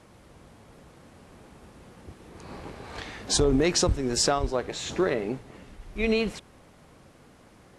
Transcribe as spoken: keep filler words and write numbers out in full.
So to make something that sounds like a string, you need